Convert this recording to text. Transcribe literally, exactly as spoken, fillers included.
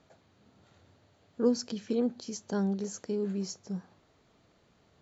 русский фильм чисто английское убийство